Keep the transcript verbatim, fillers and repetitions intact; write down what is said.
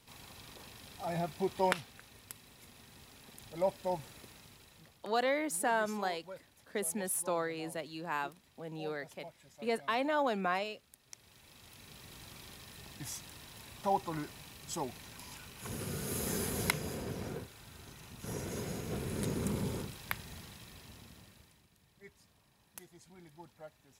I have put on a lot of... What are some, like, Christmas stories that you have when you were a kid? Because I know when my... It's totally soaked. It's, this is really good practice.